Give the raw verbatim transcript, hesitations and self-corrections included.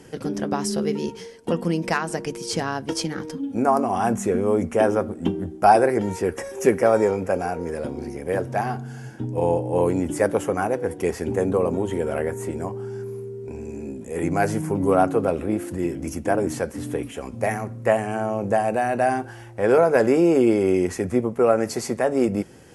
Il contrabbasso, avevi qualcuno in casa che ti ci ha avvicinato? No, no, anzi avevo in casa il padre che mi cerca, cercava di allontanarmi dalla musica. In realtà ho, ho iniziato a suonare perché sentendo la musica da ragazzino mh, rimasi folgorato dal riff di, di chitarra di Satisfaction. Down, down, da, da, da. E allora da lì sentii proprio la necessità di, di